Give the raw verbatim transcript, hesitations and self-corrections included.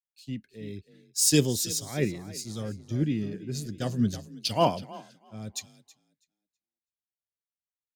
keep a civil society. And this is our duty. This is the government's job uh, to